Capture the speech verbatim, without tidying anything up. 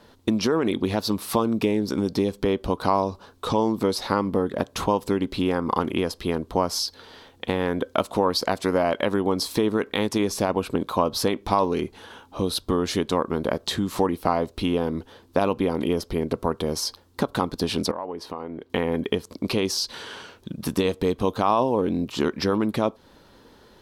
In Germany, we have some fun games in the D F B Pokal, Köln versus Hamburg at twelve thirty p.m. on E S P N plus. And, of course, after that, everyone's favorite anti-establishment club, Saint Pauli, hosts Borussia Dortmund at two forty-five p.m. That'll be on E S P N Deportes. Cup competitions are always fun, and if in case the D F B Pokal or in G- German Cup,